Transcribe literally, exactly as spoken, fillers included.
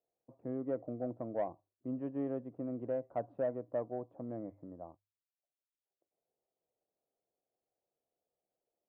교육의 공공성과 민주주의를 지키는 길에 같이 하겠다고 천명했습니다.